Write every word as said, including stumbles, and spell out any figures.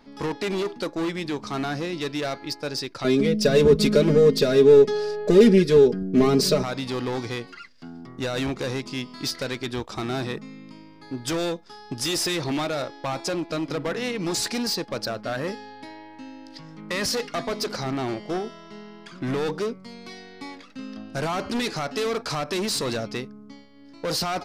protein युक्त कोई भी जो खाना है यदि आप इस तरह से खाएंगे, चाहे वो चिकन हो, चाहे वो कोई भी जो मांसाहारी जो लोग हैं, या यूं कहे कि इस तरह के जो खाना है जो जिसे हमारा पाचन तंत्र बड़े मुश्किल से पचाता है, ऐसे अपच खानाओं को लोग रात में खाते और खाते ही सो जाते और साथ